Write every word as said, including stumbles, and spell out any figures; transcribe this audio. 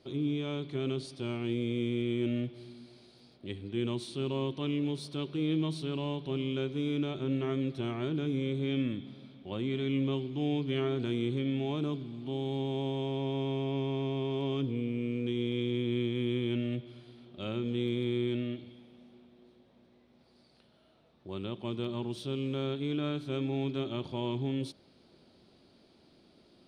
إياك نستعين اهدنا الصراط المستقيم صراط الذين أنعمت عليهم غير المغضوب عليهم ولا الضالين آمين. ولقد أرسلنا إلى ثمود أخاهم